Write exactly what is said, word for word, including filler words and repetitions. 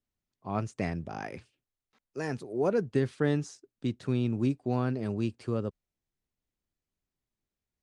On standby. Lance, what a difference between week one and week two of the